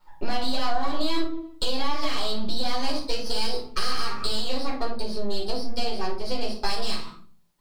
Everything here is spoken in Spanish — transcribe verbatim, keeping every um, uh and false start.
María Onia era la enviada especial a aquellos acontecimientos interesantes en España.